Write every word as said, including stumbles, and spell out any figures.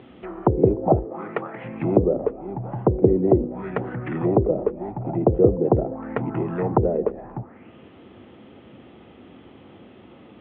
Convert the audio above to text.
Job better, you dey learn tight.